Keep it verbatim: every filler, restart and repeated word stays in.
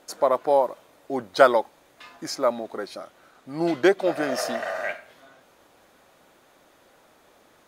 par rapport au dialogue islamo-chrétien. Nous, dès qu'on vient ici,